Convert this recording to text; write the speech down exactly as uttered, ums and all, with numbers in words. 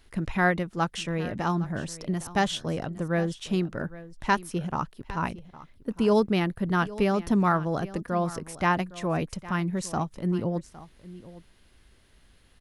comparative luxury of Elmhurst, and especially of the Rose Chamber Patsy had occupied, that the old man could not fail to marvel at the girl's ecstatic joy to find herself in the old